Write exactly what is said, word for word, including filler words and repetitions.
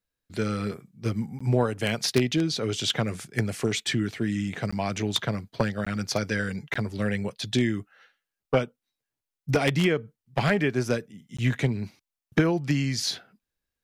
the the more advanced stages. I was just kind of in the first two or three kind of modules, kind of playing around inside there and kind of learning what to do. But the idea behind it is that you can build these